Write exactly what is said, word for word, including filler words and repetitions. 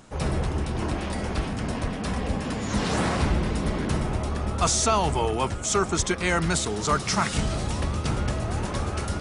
A salvo of surface-to-air missiles are tracking them.